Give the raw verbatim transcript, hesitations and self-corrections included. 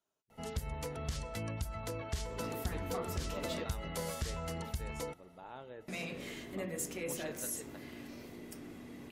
Different forms of kinship. And in this case, that's